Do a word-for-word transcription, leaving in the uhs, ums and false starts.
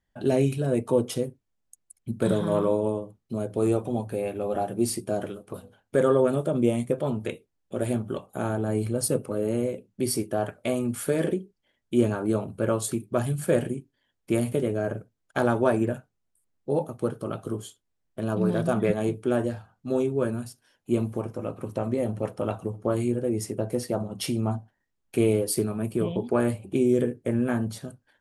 la isla de Coche, pero no Ajá. lo, no he podido como que lograr visitarlo, pues. Pero lo bueno también es que ponte, por ejemplo, a la isla se puede visitar en ferry y en avión, pero si vas en ferry, tienes que llegar a La Guaira o a Puerto La Cruz. En La Guaira también hay Imagínate. playas muy buenas y en Puerto La Cruz también. En Puerto La Cruz puedes ir de visita que se llama Chima, que si no me equivoco Ok. puedes ir en lancha